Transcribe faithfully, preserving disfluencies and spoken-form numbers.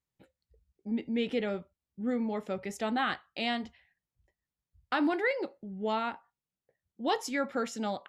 m- make it a room more focused on that. And I'm wondering why, what's your personal